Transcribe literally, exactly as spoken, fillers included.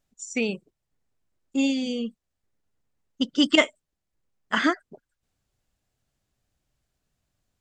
Sí. Y, y, y que, ajá,